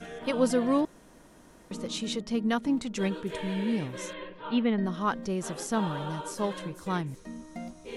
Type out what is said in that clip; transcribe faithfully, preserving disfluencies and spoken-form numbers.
It was a rule that she should take nothing to drink between meals, even in the hot days of summer in that sultry climate.